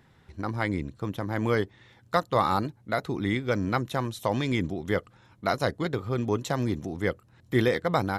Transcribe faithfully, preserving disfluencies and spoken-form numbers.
Năm hai nghìn không trăm hai mươi, các tòa án đã thụ lý gần năm trăm sáu mươi nghìn vụ việc, đã giải quyết được hơn bốn trăm nghìn vụ việc. Tỷ lệ các bản án